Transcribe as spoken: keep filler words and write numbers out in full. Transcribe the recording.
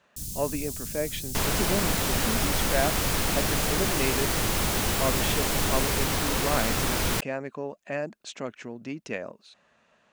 all the imperfections. But again, the previous graph had been eliminated while the ship was following improved lines in its mechanical and structural details.